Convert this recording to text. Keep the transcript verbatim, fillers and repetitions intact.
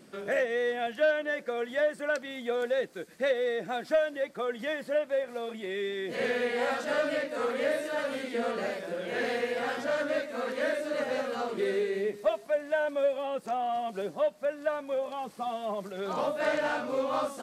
Et un jeune écolier sur la violette, et un jeune écolier sur les verts lauriers. Et un jeune écolier sur la violette, et un jeune écolier sur les verts lauriers. On fait l'amour ensemble, on fait l'amour ensemble, on fait l'amour ensemble.